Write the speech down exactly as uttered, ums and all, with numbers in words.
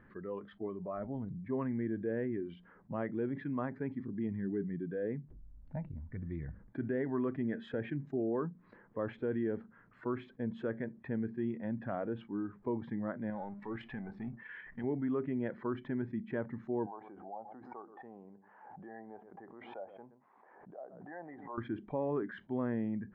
for Adult Explore the Bible. And joining me today is Mike Livingston. Mike, thank you for being here with me today. Thank you. Good to be here. Today we're looking at session four of our study of First and Second Timothy and Titus. We're focusing right now on First Timothy, and we'll be looking at First Timothy chapter four, verses one through thirteen during this particular session. Uh, during these verses, Paul explained